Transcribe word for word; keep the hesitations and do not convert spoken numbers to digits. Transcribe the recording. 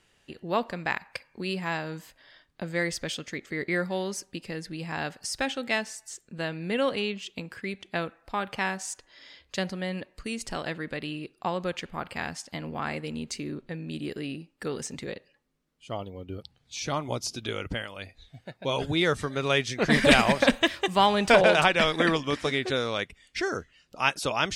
Welcome back. We have a very special treat for your ear holes because we have special guests, the Middle-Aged and Creeped Out podcast. Gentlemen, please tell everybody all about your podcast and why they need to immediately go listen to it. Sean, you want to do it? Sean wants to do it, apparently. Well, we are from Middle-Aged and Creeped Out. Voluntold. I know. We were both looking at each other like, sure. I, so I'm